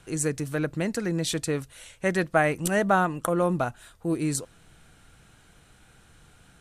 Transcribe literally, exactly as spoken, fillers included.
is a developmental initiative headed by Nceba Mqolomba, who is